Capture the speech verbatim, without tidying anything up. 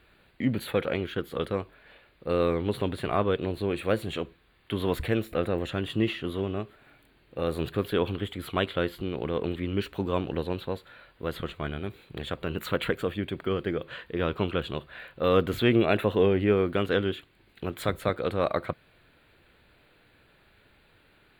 übelst falsch eingeschätzt, Alter. Äh, muss noch ein bisschen arbeiten und so. Ich weiß nicht, ob du sowas kennst, Alter. Wahrscheinlich nicht, so, ne? Äh, sonst könntest du dir auch ein richtiges Mic leisten oder irgendwie ein Mischprogramm oder sonst was. Weißt du, was ich meine, ne? Ich habe deine zwei Tracks auf YouTube gehört, Digga. Egal, kommt gleich noch. Äh, deswegen einfach äh, hier, ganz ehrlich, zack, zack, Alter, A K